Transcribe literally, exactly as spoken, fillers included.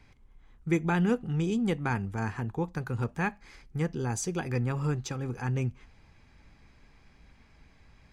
Việc ba nước Mỹ, Nhật Bản và Hàn Quốc tăng cường hợp tác, nhất là xích lại gần nhau hơn trong lĩnh vực an ninh,